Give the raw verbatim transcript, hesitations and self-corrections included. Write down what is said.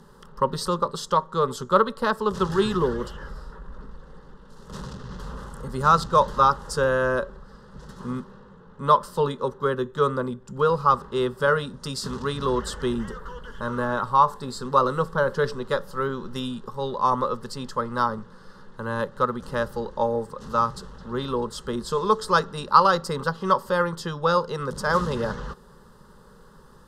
Probably still got the stock gun, so got to be careful of the reload. If he has got that uh, n not fully upgraded gun, then he will have a very decent reload speed and uh, half decent, well, enough penetration to get through the hull armour of the T twenty-nine. And uh, got to be careful of that reload speed. So it looks like the Allied team's actually not faring too well in the town here.